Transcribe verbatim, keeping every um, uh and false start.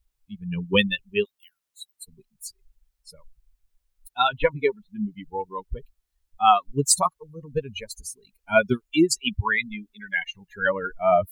even know when that will air. So we can see. So, uh, jumping over to the movie world real quick, uh, let's talk a little bit of Justice League. Uh, there is a brand new international trailer uh,